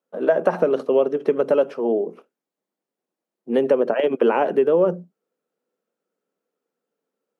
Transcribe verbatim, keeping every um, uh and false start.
لا، تحت الاختبار دي بتبقى ثلاث شهور، ان انت متعين بالعقد دوت.